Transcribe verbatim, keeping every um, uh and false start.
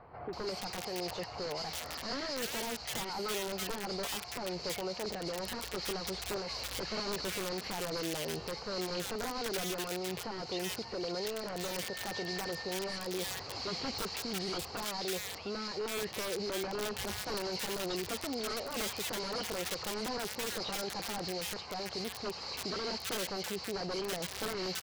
di come sta facendo in queste ore. A noi interessa avere uno sguardo attento, come sempre abbiamo fatto, sulla questione economico-finanziaria dell'ente, che è molto grave, lo abbiamo annunciato in tutte le maniere, abbiamo cercato di dare segnali il più possibile chiari, ma l'ente, l'amministrazione non ci ha mai voluto seguire. Adesso siamo alle prese con ben centoquaranta pagine, forse anche di più, di relazione conclusiva del M E S,